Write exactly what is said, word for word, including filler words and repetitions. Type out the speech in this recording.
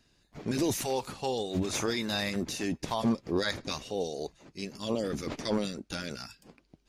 Middle Fork Hall was renamed to Tom Raper Hall in honor of a prominent donor.